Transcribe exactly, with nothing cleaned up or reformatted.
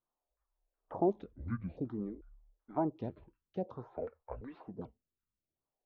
trente rue du Séguineau, vingt-quatre, quatre cents à Mussidan